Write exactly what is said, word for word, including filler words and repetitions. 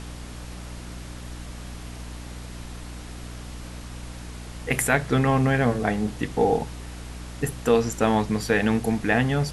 Exacto, no, no era online, tipo, es- todos estábamos, no sé, en un cumpleaños